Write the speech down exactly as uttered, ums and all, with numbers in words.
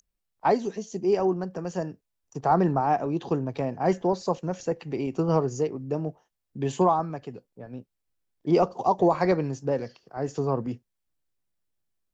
عايزه يحس بايه اول ما انت مثلا تتعامل معاه او يدخل المكان؟ عايز توصف نفسك بايه؟ تظهر ازاي قدامه بصورة عامة كده يعني؟ ايه أق- اقوى حاجة بالنسبة لك عايز تظهر بيها؟